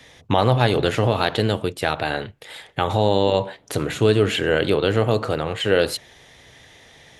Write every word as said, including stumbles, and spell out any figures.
忙的话，有的时候还真的会加班。然后怎么说，就是有的时候可能是。